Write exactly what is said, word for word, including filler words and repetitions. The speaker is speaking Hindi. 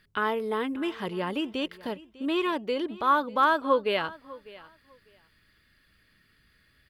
आयरलैंड में हरियाली देखकर मेरा दिल बाग बाग हो गया।